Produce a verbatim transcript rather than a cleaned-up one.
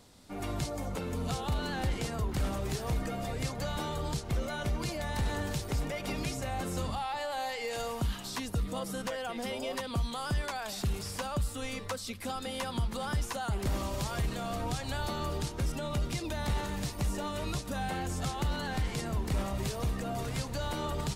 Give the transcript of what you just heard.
That I'm hanging in my mind, right? She's so sweet, but she caught me on my blind side. I know, I know, I know, there's no looking back. It's all in the past. I'll let you go, you go, you go.